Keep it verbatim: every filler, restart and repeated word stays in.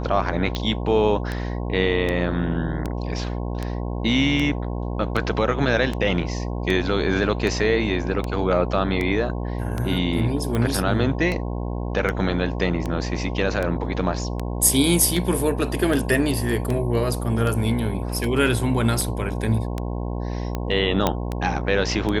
trabajar en equipo, em, eso. Y pues te puedo recomendar el tenis, que es, lo, es de lo que sé y es de lo que he jugado toda mi vida. Ah, Y tenis, buenísimo. personalmente te recomiendo el tenis, no sé si quieras saber un poquito más. Sí, sí, por favor, platícame el tenis y de cómo jugabas cuando eras niño y seguro eres un buenazo para el tenis. Eh, no, ah, pero sí jugué